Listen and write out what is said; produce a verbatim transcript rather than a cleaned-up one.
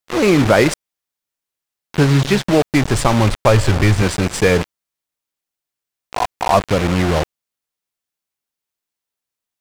invasive because he's just walked into someone's place of business and said, I've got a new role.